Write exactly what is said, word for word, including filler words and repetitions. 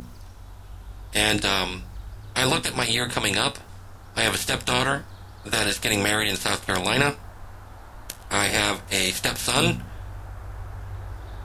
And um, I looked at my year coming up. I have a stepdaughter that is getting married in South Carolina. I have a stepson